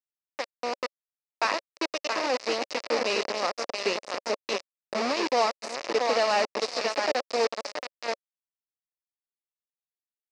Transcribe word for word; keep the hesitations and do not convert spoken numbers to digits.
Participe com a gente por meio do nosso Facebook, no inbox, procura lá, procura lá.